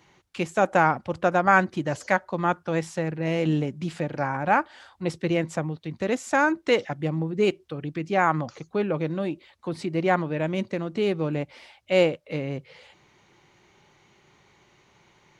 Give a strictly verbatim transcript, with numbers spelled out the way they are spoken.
che è stata portata avanti da Scacco Matto S R L di Ferrara, un'esperienza molto interessante. Abbiamo detto, ripetiamo, che quello che noi consideriamo veramente notevole è eh,